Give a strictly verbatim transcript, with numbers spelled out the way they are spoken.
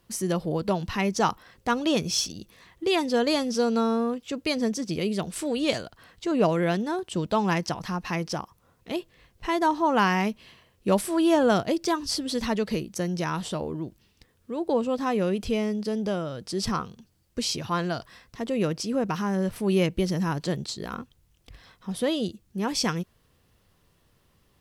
司的活动拍照当练习，练着练着呢，就变成自己的一种副业了。就有人呢主动来找他拍照，诶，拍到后来有副业了，诶，这样是不是他就可以增加收入？如果说他有一天真的职场不喜欢了，他就有机会把他的副业变成他的正职啊。好，所以你要想，